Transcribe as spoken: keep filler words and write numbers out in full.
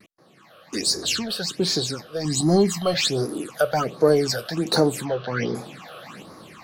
It's extremely suspicious that there is no information about brains that didn't come from a brain.